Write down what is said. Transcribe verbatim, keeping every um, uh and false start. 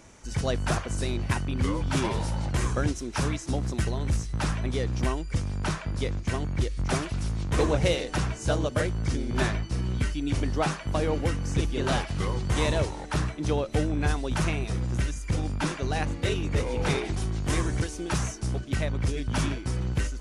Just play rappers saying Happy New Year's. Burn some trees, smoke some blunts, and get drunk, get drunk, get drunk. Go ahead, celebrate tonight. You can even drop fireworks if you like. Get out, enjoy oh nine while you can, cause this will be the last day that you can. Merry Christmas, hope you have a good year.